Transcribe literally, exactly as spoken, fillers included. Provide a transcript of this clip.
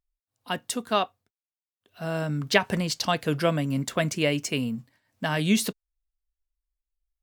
I took up um, Japanese taiko drumming in twenty eighteen. Now, I used to